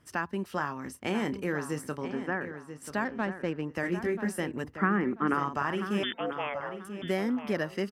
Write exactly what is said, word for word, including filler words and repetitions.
stopping flowers, and irresistible desserts. Start by saving thirty-three percent with Prime on all body care. Then get a